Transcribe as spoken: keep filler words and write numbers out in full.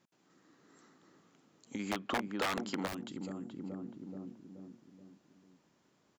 ютуб танки мультики